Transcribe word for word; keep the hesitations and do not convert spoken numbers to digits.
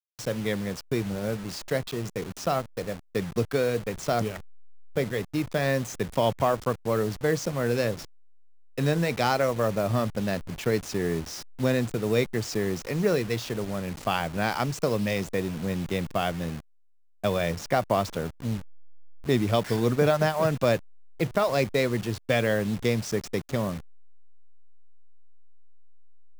seven game against Cleveland. There'd be stretches. They would suck. They'd, have, they'd look good. They'd suck. Yeah. Play great defense. They'd fall apart for a quarter. It was very similar to this. And then they got over the hump in that Detroit series, went into the Lakers series, and really they should have won in five. And I, I'm still amazed they didn't win game five in L A. Scott Foster maybe helped a little bit on that one, but it felt like they were just better. In game six, they kill him.